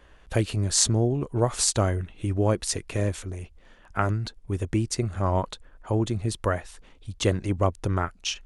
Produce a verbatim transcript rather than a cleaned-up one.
Taking a small, rough stone, he wiped it carefully, and, with a beating heart, holding his breath, he gently rubbed the match.